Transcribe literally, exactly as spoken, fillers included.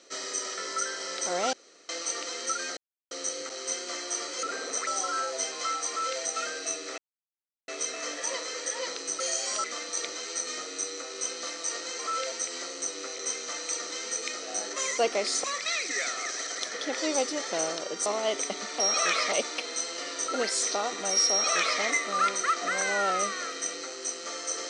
Alright. It's like I said. I can't believe I did that. It's all I thought for sake. I'm gonna stop myself or something. I don't know why.